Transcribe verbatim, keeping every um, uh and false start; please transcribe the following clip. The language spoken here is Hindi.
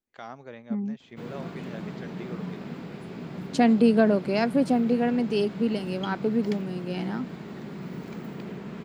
काम करेंगे अपने शिमला होके नहीं जाके चंडीगढ़ होके जाएंगे। चंडीगढ़ होके यार, फिर चंडीगढ़ में देख भी लेंगे, वहाँ पे भी घूमेंगे है ना।